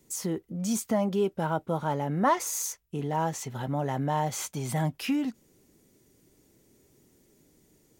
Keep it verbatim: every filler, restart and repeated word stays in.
se distinguer par rapport à la masse, et là c'est vraiment la masse des incultes,